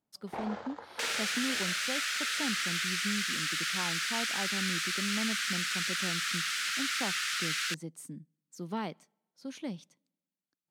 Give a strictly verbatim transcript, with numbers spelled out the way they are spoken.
herausgefunden, dass nur rund zwölf Prozent von diesen die im digitalen Zeitalter nötigen Managementkompetenzen und Soft Skills besitzen. So weit, so schlecht.